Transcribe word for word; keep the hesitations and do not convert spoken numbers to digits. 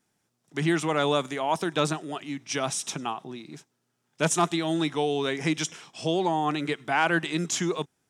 But here's what I love. The author doesn't want you just to not leave. That's not the only goal. Like, hey, just hold on and get battered into